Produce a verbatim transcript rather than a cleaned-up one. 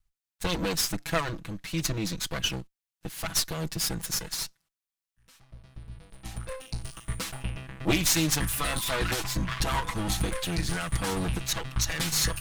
Take this, the current computer music special, The Fast Guide to Synthesis. We've seen some firm favourites and dark horse victories in our poll of the top ten soft